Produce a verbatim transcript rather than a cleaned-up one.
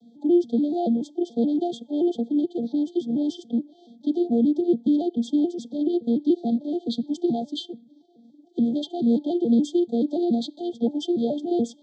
Κρούστο μεγάλος προσφέροντας όλος αυτόν εξορθώς τις γνώσεις του και την πολύτιμη πείρα του σε όσους πέντε πετύχαν έφεση που στη μάθηση. Η διδασκαλία του Αντωνίου Σίκα ήταν ένας εύστοχος συνδυασμός